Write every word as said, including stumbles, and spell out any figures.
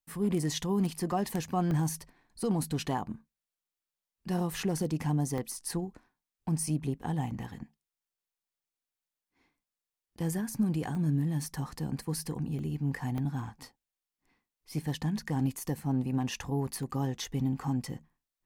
früh dieses Stroh nicht zu Gold versponnen hast, so musst du sterben.« Darauf schloss er die Kammer selbst zu, und sie blieb allein darin. Da saß nun die arme Müllerstochter und wusste um ihr Leben keinen Rat. Sie verstand gar nichts davon, wie man Stroh zu Gold spinnen konnte,